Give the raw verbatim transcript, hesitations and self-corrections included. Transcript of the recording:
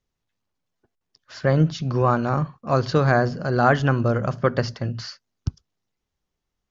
French Guiana also has a large number of Protestants.